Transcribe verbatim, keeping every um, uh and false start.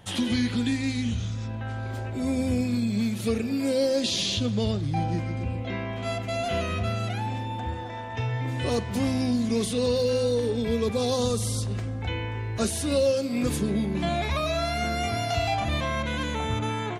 Stuvigli un vernesce mai a puro solo passa a sanno fu